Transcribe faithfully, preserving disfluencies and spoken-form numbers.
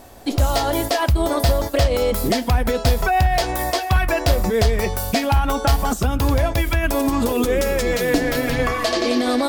Histórias pra tu não sofrer. E vai ver T V, vai ver T V, que lá não tá passando eu me vendo nos rolês. E não